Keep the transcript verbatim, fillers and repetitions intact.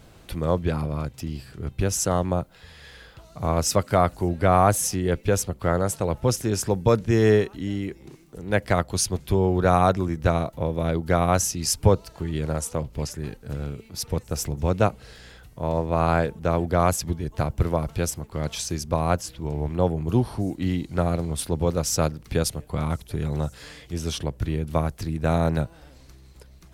objava tih pjesama. A svakako Ugasi je pjesma koja je nastala poslije Slobode i nekako smo to uradili da ovaj Ugasi spot koji je nastao poslije uh, spota Sloboda, ovaj da Ugasi bude ta prva pjesma koja će se izbaciti u ovom novom ruhu i naravno Sloboda sad pjesma koja je aktuelna, izašla prije dva, tri dana.